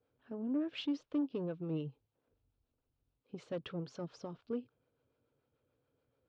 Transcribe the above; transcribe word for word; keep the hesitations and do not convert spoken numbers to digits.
I wonder if she's thinking of me, he said to himself softly.